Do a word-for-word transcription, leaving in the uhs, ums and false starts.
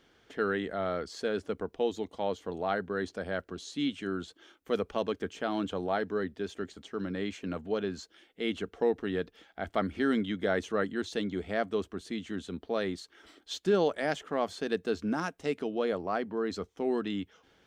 uh, says the proposal calls for libraries to have procedures for the public to challenge a library district's determination of what is age appropriate. If I'm hearing you guys right, you're saying you have those procedures in place. Still, Ashcroft said it does not take away a library's authority